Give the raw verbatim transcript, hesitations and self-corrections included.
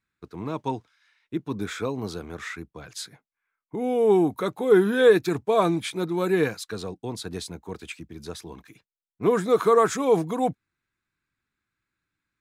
потом на пол и подышал на замерзшие пальцы. — У, какой ветер, паныч, на дворе! — сказал он, садясь на корточки перед заслонкой. — Нужно хорошо в группу